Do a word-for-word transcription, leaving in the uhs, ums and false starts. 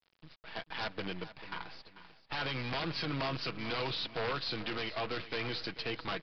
ha happened in the past. Having months and months of no sports and doing other things to take my